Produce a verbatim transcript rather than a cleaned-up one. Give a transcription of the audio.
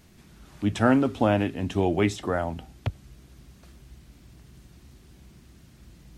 We turned the planet into a waste ground.